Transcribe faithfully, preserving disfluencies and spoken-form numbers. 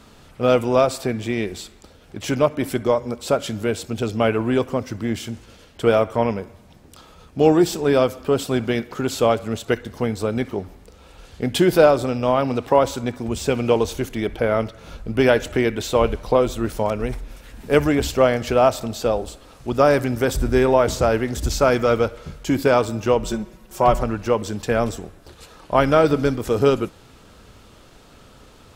and over the last ten years. It should not be forgotten that such investment has made a real contribution to our economy. More recently, I've personally been criticised in respect to Queensland Nickel. In two thousand nine, when the price of nickel was seven dollars fifty a pound and B H P had decided to close the refinery, every Australian should ask themselves, would they have invested their life savings to save over two thousand jobs in five hundred jobs in Townsville? I know the member for Herbert